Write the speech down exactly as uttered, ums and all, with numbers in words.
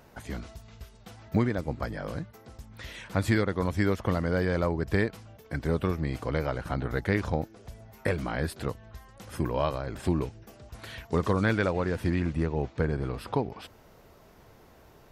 Muy bien acompañado, ¿eh? Han sido reconocidos con la medalla de la V T, entre otros mi colega Alejandro Requeijo, el maestro Zuloaga, el Zulo, o el coronel de la Guardia Civil Diego Pérez de los Cobos.